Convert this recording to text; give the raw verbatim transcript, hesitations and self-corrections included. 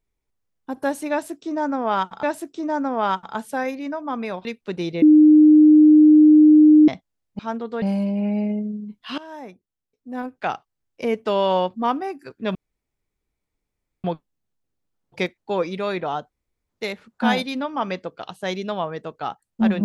私が好きなのは、が好きなのは朝入りの豆をフリップで入れる。ハンドドリップ。えー、はい。なんか、えっと、豆のも結構いろいろあって、深入りの豆とか浅入りの豆とかあるん